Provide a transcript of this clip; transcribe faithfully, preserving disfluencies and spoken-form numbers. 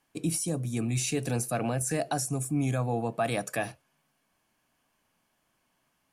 и всеобъемлющая трансформация основ мирового порядка.